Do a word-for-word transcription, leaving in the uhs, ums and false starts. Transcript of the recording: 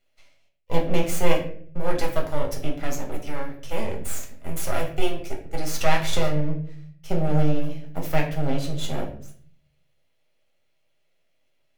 It makes it more difficult to be present with your kids. And so I think the distraction can really affect relationships.